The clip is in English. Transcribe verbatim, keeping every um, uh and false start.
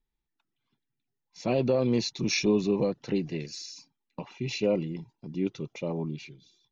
Seidel missed two shows over three days, officially due to travel issues.